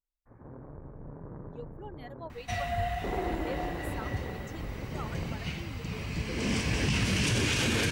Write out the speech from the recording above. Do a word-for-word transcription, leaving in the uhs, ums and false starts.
எவ்வளோ நேரமா வெயிட் பண்ணி சாப்பிட்டு வச்சு ஆள் வரவே இல்லை.